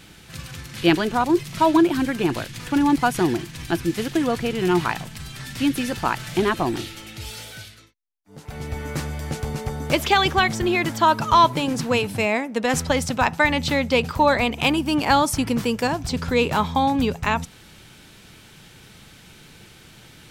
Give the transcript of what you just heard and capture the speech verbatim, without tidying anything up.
Gambling problem? Call one eight hundred gambler. twenty-one plus only. Must be physically located in Ohio. T and C's apply. In-app only. It's Kelly Clarkson here to talk all things Wayfair, the best place to buy furniture, decor, and anything else you can think of to create a home you absolutely